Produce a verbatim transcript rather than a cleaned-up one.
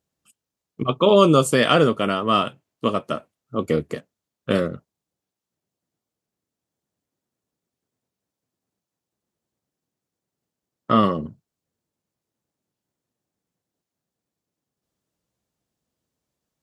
まあ、コーンのせいあるのかな。まあ、わかった。オッケーオッケー。うん。うん。